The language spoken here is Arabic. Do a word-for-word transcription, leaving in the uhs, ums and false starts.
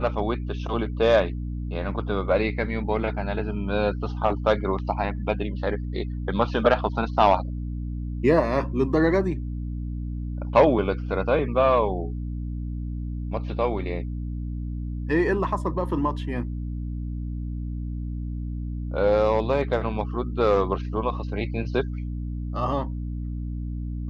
انا فوتت الشغل بتاعي. يعني انا كنت ببقى لي كام يوم بقول لك انا لازم آه، تصحى الفجر والصحيان بدري مش عارف ايه. الماتش امبارح خلصان الساعه واحدة. ياه، للدرجه دي؟ طول اكسترا تايم بقى وماتش طول يعني. ايه ايه اللي حصل بقى في الماتش يعني؟ أه والله كانوا المفروض آه، برشلونه خسرانين اتنين صفر. اها.